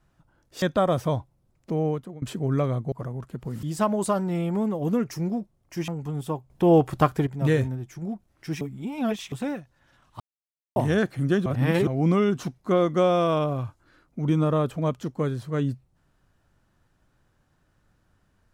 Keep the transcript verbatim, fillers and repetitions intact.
시에 따라서 또 조금씩 올라가고 거라고 그렇게 보입니다. 이삼오사님은 오늘 중국 주식 분석도 부탁드리겠다고 예. 했는데 중국 주식 이행하시 요새 어. 예, 굉장히 좋습니다. 네. 오늘 주가가 우리나라 종합주가지수가